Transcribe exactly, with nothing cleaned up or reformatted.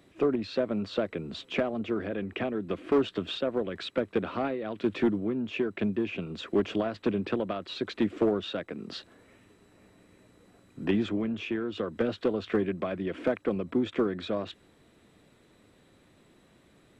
thirty-seven seconds, Challenger had encountered the first of several expected high-altitude wind shear conditions, which lasted until about sixty-four seconds. These wind shears are best illustrated by the effect on the booster exhaust